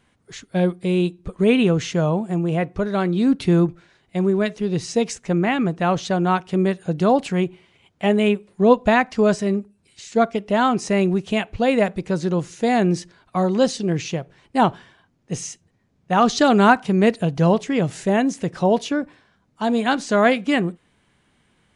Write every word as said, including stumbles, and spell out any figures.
a, a radio show, and we had put it on YouTube, and we went through the sixth commandment, thou shalt not commit adultery, and they wrote back to us and struck it down saying we can't play that because it offends our listenership. Now, this thou shalt not commit adultery offends the culture? I mean, I'm sorry, again,